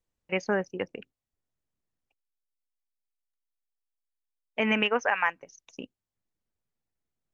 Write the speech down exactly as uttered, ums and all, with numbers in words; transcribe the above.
Eso de sí o sí. Enemigos amantes, sí.